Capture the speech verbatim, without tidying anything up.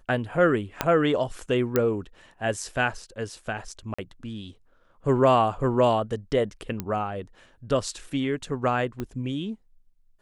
And hurry, hurry off they rode, as fast as fast might be. Hurrah, hurrah, the dead can ride. Dost fear to ride with me?